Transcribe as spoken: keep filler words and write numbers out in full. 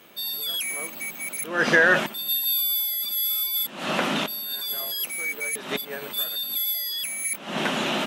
Do our share. And I'll show you guys the end product.